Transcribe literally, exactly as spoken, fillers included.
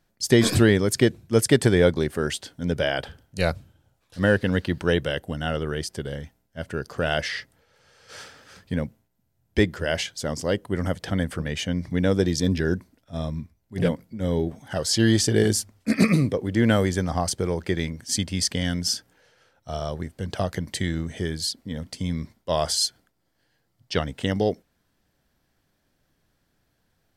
Stage three. Let's get let's get to the ugly first and the bad. Yeah. American Ricky Brabec went out of the race today after a crash. You know, big crash, sounds like. We don't have a ton of information. We know that he's injured. Um, we yep. don't know how serious it is, but we do know he's in the hospital getting C T scans. Uh, we've been talking to his, you know, team boss, Johnny Campbell.